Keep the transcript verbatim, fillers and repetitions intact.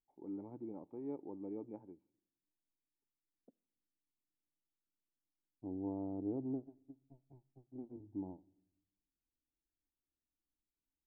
ولا مهدي بن عطية ولا رياض محرز؟ هو رياض محرز. ما